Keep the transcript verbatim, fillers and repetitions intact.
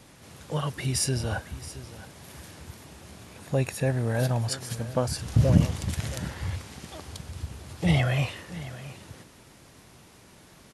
little pieces of flakes everywhere. That almost looks like a busted point. Anyway.